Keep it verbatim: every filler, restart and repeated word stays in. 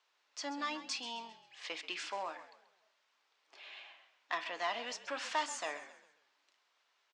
to nineteen fifty-four. After that, he was professor